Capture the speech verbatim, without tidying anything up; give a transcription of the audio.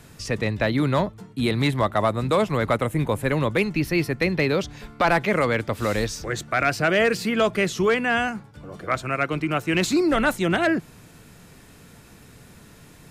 setenta y uno y el mismo acabado en dos, nueve cuatro cinco cero uno veintiséis setenta y dos. ¿Para qué, Roberto Flores? Pues para saber si lo que suena, o lo que va a sonar a continuación, es himno nacional.